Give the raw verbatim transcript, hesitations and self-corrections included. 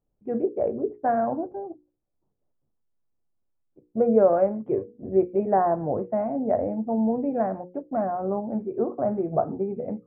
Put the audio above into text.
chưa biết giải quyết sao hết á. Bây giờ em chịu việc đi làm mỗi sáng vậy, em không muốn đi làm một chút nào luôn. Em chỉ ước là em bị bệnh đi để em